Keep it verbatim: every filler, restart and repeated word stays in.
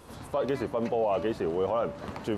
分幾時分波啊？幾時會可能轉